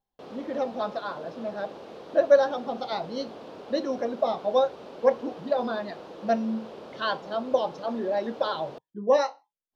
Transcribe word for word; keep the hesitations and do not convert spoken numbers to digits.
นี่คือทำความสะอาดแล้วใช่ไหมครับแล้วเวลาทำความสะอาดนี่ได้ดูกันหรือเปล่าเพราะว่าวัตถุที่เอามาเนี่ยมันขาดช้ำบอบช้ำหรืออะไรหรือเปล่าหรือว่า